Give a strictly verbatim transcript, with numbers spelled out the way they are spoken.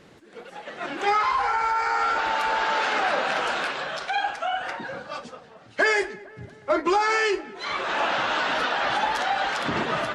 Pig! I'm blind!